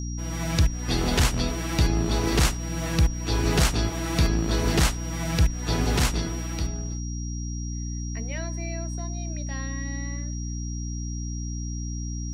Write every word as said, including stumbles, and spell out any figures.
안녕하세요, 써니입니다.